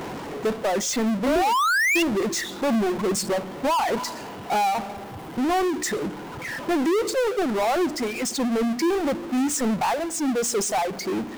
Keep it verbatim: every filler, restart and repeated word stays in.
The Persian blue, to which the Mughals were quite uh, known to. The duty of the royalty is to maintain the peace and balance in the society